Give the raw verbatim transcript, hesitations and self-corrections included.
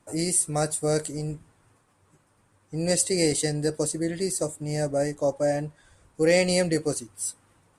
is much work in investigation the possibilities of nearby copper and uranium deposits.